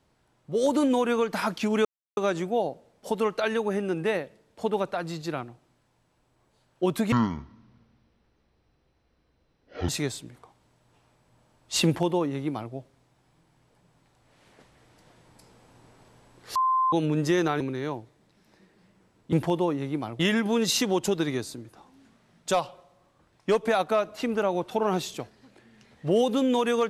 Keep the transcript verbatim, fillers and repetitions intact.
모든 노력을 다 기울여가지고 포도를 따려고 했는데 포도가 따지질 않아. 어떻게 음. 하시겠습니까? 신포도 얘기 말고. 문제의 나이문에요. 인포도 얘기 말고. 일 분 십오 초 드리겠습니다. 자, 옆에 아까 팀들하고 토론하시죠. 모든 노력을